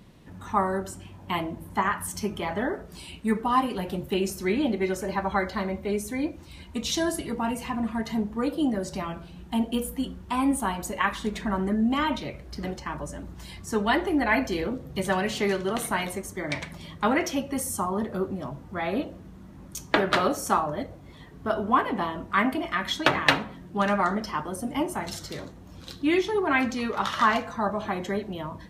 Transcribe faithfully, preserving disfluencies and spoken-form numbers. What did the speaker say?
carbs and fats together, your body, like in phase three, individuals that have a hard time in phase three, it shows that your body's having a hard time breaking those down, and it's the enzymes that actually turn on the magic to the metabolism. So one thing that I do is I want to show you a little science experiment. I want to take this solid oatmeal, right? They're both solid, but one of them I'm going to actually add one of our metabolism enzymes to. Usually when I do a high carbohydrate meal,